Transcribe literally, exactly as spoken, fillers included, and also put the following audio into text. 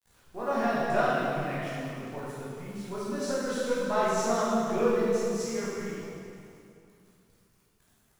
What I had done in connection with the Portsmouth peace was misunderstood by some good and sincere people.